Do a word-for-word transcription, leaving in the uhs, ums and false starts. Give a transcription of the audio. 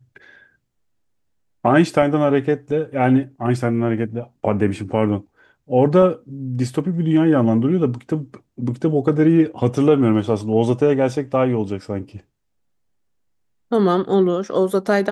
Einstein'dan hareketle yani Einstein'dan hareketle pardon demişim pardon. Orada distopik bir dünyayı canlandırıyor da bu kitap bu kitabı o kadar iyi hatırlamıyorum esasında. Oğuz Atay'a gelsek daha iyi olacak sanki. Tamam olur. Oğuz Atay'dan